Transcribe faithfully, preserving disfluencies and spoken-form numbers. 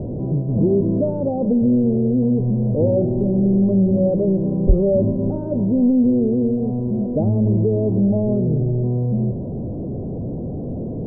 Жгут корабли, очень мне бы прочь от земли, там, где в море